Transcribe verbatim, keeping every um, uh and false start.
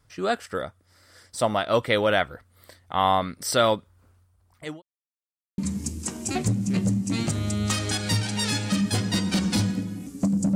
Shoe Extra. So I'm like, okay, whatever. Um, so it was.